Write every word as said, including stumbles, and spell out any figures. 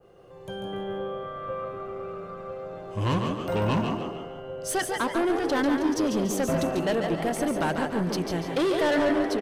sir आपण जानते जे हिंसा गोटे पिलार विकास रे बाधा पहुंची था एही कारण